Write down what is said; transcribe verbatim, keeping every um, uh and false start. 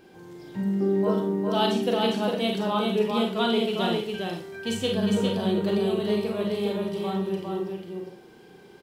ताजी करके खाते हैं, जवान बेटियां कहाँ लेके जाए, किसके घर में, किसके घर में गलियों में लेके बैठे हैं जवान बेटियों।